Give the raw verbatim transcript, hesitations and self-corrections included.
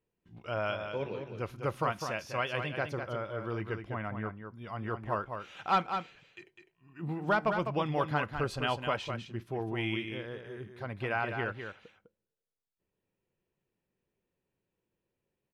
Uh, totally. the, the, the front set. So I, I think that's a, a, a really good point on your on your part. Um, um, wrap up with one more kind of personnel question before we uh, kind of get out of here.